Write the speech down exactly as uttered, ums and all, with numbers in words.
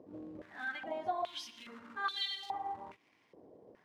Avec les anges, c'est que